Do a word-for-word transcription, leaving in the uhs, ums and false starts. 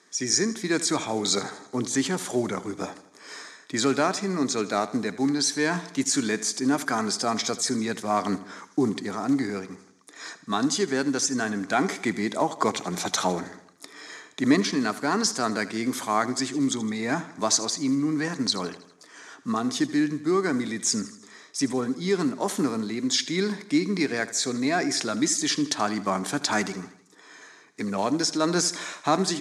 Sie sind wieder zu Hause und sicher froh darüber. Die Soldatinnen und Soldaten der Bundeswehr, die zuletzt in Afghanistan stationiert waren, und ihre Angehörigen. Manche werden das in einem Dankgebet auch Gott anvertrauen. Die Menschen in Afghanistan dagegen fragen sich umso mehr, was aus ihnen nun werden soll. Manche bilden Bürgermilizen. Sie wollen ihren offeneren Lebensstil gegen die reaktionär-islamistischen Taliban verteidigen. Im Norden des Landes haben sich